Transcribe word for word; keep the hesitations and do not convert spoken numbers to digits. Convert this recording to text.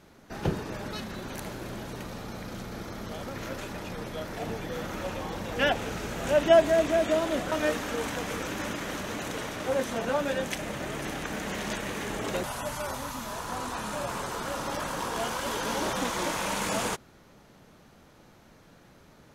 Gel. Gel gel gel gel devam et. Devam et. Arkadaşlar devam edin.